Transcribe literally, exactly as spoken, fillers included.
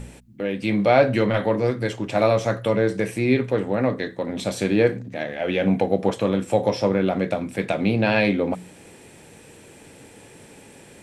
Breaking Bad, yo me acuerdo de escuchar a los actores decir, pues bueno, que con esa serie eh, habían un poco puesto el foco sobre la metanfetamina y lo